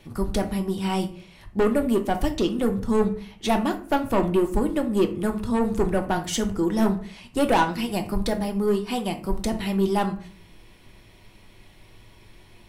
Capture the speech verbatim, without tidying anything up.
hai nghìn không trăm hai mươi hai, Bộ Nông nghiệp và Phát triển Nông thôn ra mắt Văn phòng Điều phối Nông nghiệp Nông thôn vùng đồng bằng sông Cửu Long giai đoạn hai nghìn không trăm hai mươi đến hai nghìn không trăm hai mươi lăm.